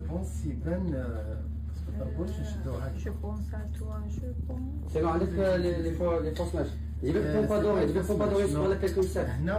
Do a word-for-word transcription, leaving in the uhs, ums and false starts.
بونسي بان تربوش نشدوها. جو بونس ا توا جو بونس. سينو عندك لي لي فونس ماشي. جيب لك بومبادور، جيب لك بومبادور يسمى لك كلكم ساعه.